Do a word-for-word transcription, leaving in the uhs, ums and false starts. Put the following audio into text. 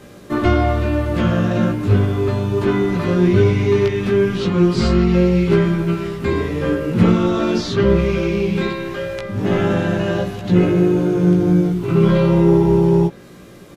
And through the years we'll see you in the sweet laughter.